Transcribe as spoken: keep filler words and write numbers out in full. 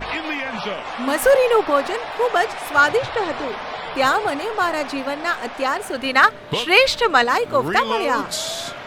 મસૂરીનું ભોજન ખૂબ જ સ્વાદિષ્ટ હતું. ત્યાં મને મારા જીવનના અત્યાર સુધીના શ્રેષ્ઠ મલાઈ કોફતા મળ્યા.